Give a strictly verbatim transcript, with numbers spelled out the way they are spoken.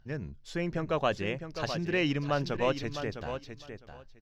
는 수행평가 과제에 자신들의 이름만 적어 제출했다.